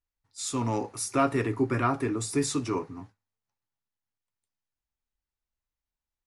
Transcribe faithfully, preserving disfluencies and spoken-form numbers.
Sono state recuperate lo stesso giorno.